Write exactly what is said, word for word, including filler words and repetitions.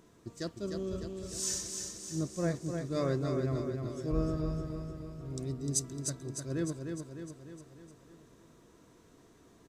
театър направихме тогава една метафора, един спектакъл Царева.